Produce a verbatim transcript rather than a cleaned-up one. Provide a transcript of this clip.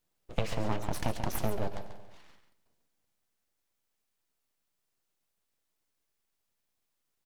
wer schon weiß, was gleich passieren wird.